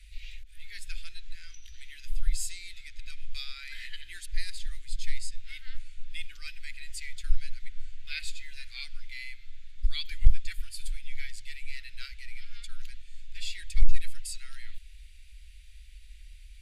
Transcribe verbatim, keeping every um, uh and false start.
Are you guys the hunted now? I mean, you're the three seed, you get the double bye, and in years past, you're always chasing, need, mm-hmm. needing to run to make an N C double A tournament. I mean, last year, that Auburn game probably was the difference between you guys getting in and not getting into mm-hmm. the tournament. This year, totally different scenario.